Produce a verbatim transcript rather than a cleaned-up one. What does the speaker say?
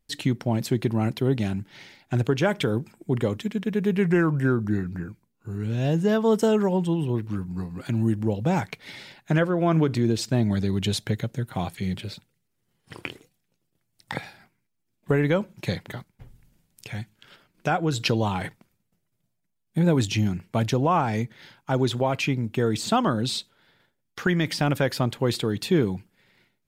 cue point so we could run it through it again. And the projector would go, and we'd roll back. And everyone would do this thing where they would just pick up their coffee and just, ready to go? Okay, go. Okay. That was July. Maybe that was June. By July, I was watching Gary Summers pre-mix sound effects on Toy Story two.